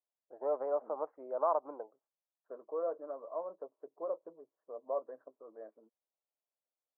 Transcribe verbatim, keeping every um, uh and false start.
اتنين وأربعين اصلا مرفي انا اقرب منك. في الكوره اتنين وأربعين اه انت في الكوره بتلبس أربعة وأربعين خمسة وأربعين عشان